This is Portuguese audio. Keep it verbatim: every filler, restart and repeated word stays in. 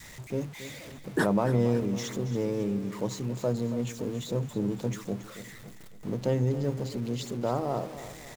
Porque eu trabalhei, estudei, consegui fazer minhas coisas tranquilo. Então, tipo, muitas vezes eu conseguia estudar